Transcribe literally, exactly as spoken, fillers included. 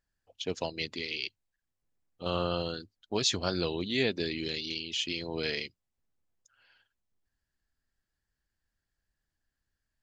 这方面电影。呃，我喜欢娄烨的原因是因为